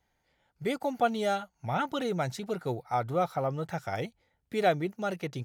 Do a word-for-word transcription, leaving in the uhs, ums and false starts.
बे कम्पानीया माबोरै मानसिफोरखौ आदुवा खालामनो थाखाय पिरामिड मार्केटिं